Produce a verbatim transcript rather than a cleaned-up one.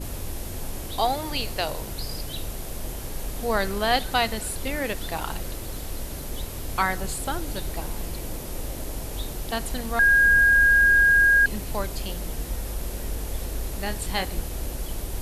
Only those who are led by the Spirit of God are the sons of God. That's in Romans fourteen. That's heavy.